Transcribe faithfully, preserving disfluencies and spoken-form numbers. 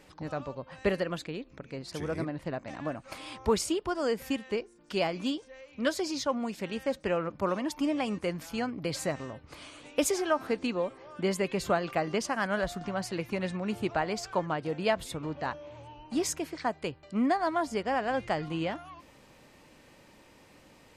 Yo tampoco. Pero tenemos que ir, porque seguro sí. que merece la pena. Bueno, pues sí puedo decirte que allí, no sé si son muy felices, pero por lo menos tienen la intención de serlo. Ese es el objetivo desde que su alcaldesa ganó las últimas elecciones municipales con mayoría absoluta. Y es que fíjate, nada más llegar a la alcaldía,